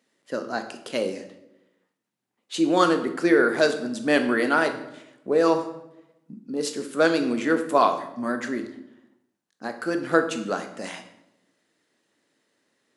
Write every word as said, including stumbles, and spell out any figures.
felt like a cad. She wanted to clear her husband's memory, and I, well, Mister Fleming was your father, Marjorie. I couldn't hurt you like that.